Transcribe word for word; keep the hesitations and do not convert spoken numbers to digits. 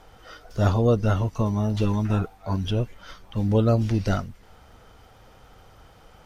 دهها و دهها کارمند جوان در آنجا دنبالم بودند.